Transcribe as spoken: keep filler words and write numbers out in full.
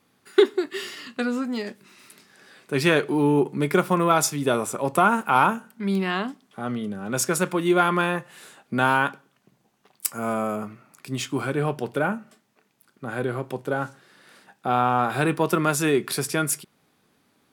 Rozhodně. Takže u mikrofonu vás vítá zase Ota a... Mína. A Mína. Dneska se podíváme na uh, knížku Harryho Pottera. Na Harryho Pottera. A Harry Potter mezi křesťanský